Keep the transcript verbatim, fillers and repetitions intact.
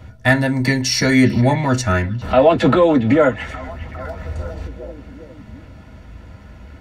And I'm going to show you it one more time. I want to go with Björn.